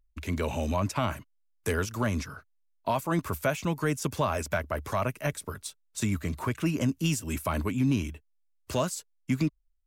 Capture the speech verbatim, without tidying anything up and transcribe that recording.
can go home on time. There's Grainger, offering professional-grade supplies backed by product experts so you can quickly and easily find what you need. Plus, you can